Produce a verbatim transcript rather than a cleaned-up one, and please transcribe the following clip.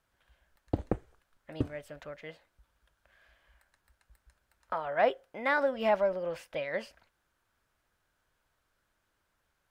I mean redstone torches. Alright, now that we have our little stairs,